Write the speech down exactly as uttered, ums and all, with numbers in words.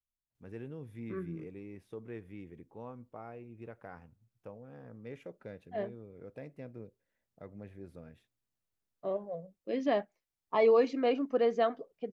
Mas ele não vive, Uhum. ele sobrevive, ele come, pai e vira carne. Então é meio chocante, é É. meio... eu até entendo algumas visões. Aham. Pois é. Aí hoje mesmo, por exemplo, que